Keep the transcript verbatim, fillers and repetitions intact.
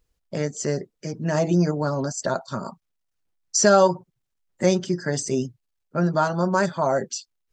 It's at igniting your wellness dot com. So thank you, Chrissy, from the bottom of my heart.